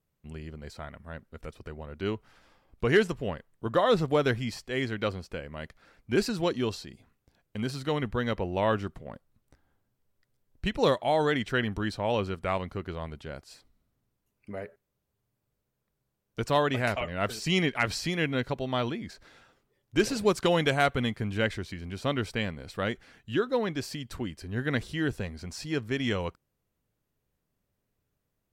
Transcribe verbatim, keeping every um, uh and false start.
leave and they sign him, right? If that's what they want to do. But here's the point. Regardless of whether he stays or doesn't stay, Mike, this is what you'll see. And this is going to bring up a larger point. People are already trading Breece Hall as if Dalvin Cook is on the Jets. Right. That's already like happening. I've seen it. I've seen it in a couple of my leagues. This is what's going to happen in conjecture season. Just understand this, right? You're going to see tweets and you're going to hear things and see a video